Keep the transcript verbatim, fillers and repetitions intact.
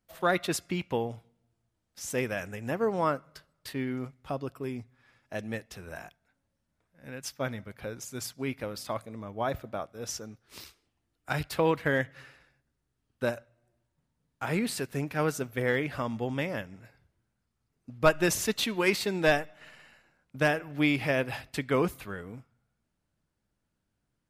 Self-righteous people say that, and they never want to publicly admit to that. And it's funny because this week I was talking to my wife about this, and I told her that I used to think I was a very humble man. But this situation that that we had to go through